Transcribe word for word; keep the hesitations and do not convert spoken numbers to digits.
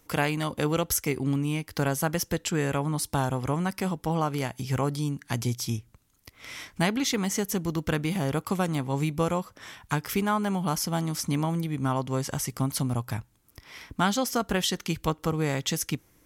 krajinou Európskej únie, ktorá zabezpečuje rovnosť párov rovnakého pohlavia, ich rodín a detí. Najbližšie mesiace budú prebiehať rokovania vo výboroch a k finálnemu hlasovaniu v snemovni by malo dôjsť asi koncom roka. Manželstva pre všetkých podporuje aj český